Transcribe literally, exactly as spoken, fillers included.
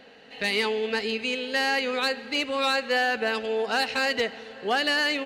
فيومئذ لا يعذب عذابه أحد ولا